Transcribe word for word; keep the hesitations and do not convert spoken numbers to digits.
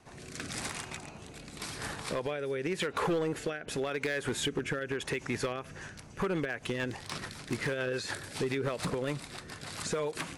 Oh, by the way, these are cooling flaps. A lot of guys with superchargers take these off, put them back in because they do help cooling. So